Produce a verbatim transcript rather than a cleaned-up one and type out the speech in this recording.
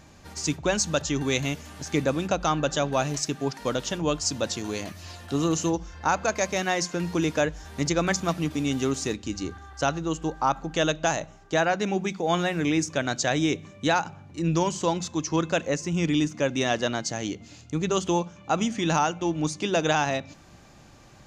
Sequence बचे हुए हैं, इसके डबिंग का काम बचा हुआ है, इसके पोस्ट प्रोडक्शन वर्क्स बचे हुए हैं। तो दोस्तों आपका क्या कहना है इस फिल्म को लेकर, नीचे कमेंट्स में अपनी ओपिनियन जरूर शेयर कीजिए। साथ ही दोस्तों आपको क्या लगता है, क्या राधे मूवी को ऑनलाइन रिलीज करना चाहिए या इन दोनों सॉन्ग्स को छोड़कर ऐसे ही रिलीज कर दिया जाना चाहिए? क्योंकि दोस्तों अभी फिलहाल तो मुश्किल लग रहा है